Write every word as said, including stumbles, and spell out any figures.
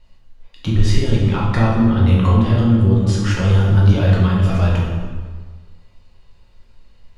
Die bisherigen Abgaben an den Grundherren wurden zu Steuern an die allgemeine Verwaltung.